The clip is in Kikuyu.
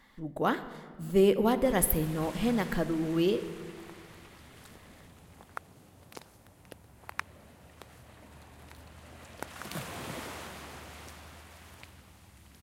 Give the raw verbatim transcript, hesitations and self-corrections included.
Rugwa, thĩ wa ndaraca ĩno hena karũĩ